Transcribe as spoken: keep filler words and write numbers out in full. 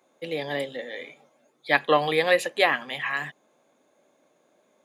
ไม่เลี้ยงอะไรเลย อยากลองเลี้ยงอะไรสักอย่างไหมคะ?